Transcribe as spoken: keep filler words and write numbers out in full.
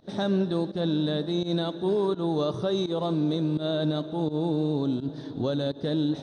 الحمد كالذي نقول وخيرا مما نقول ولك الحمد